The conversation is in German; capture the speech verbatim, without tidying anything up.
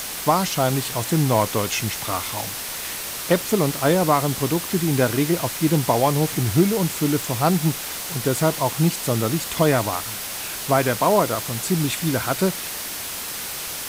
wahrscheinlich aus dem norddeutschen Sprachraum. Äpfel und Eier waren Produkte, die in der Regel auf jedem Bauernhof in Hülle und Fülle vorhanden und deshalb auch nicht sonderlich teuer waren. Weil der Bauer davon ziemlich viele hatte,